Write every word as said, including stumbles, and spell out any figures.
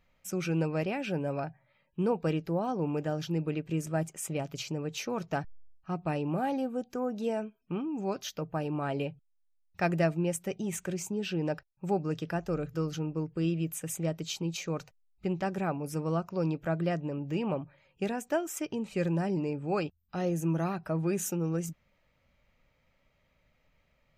суженого ряженого, но по ритуалу мы должны были призвать святочного черта, а поймали в итоге... М, вот что поймали. Когда вместо искры снежинок, в облаке которых должен был появиться святочный черт, пентаграмму заволокло непроглядным дымом и раздался инфернальный вой, а из мрака высунулась